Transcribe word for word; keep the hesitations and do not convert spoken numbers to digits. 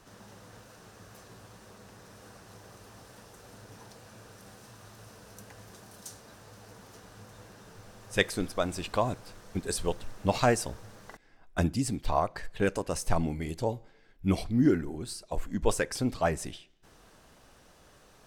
sechsundzwanzig Grad und es wird noch heißer. An diesem Tag klettert das Thermometer noch mühelos auf über sechsunddreißig.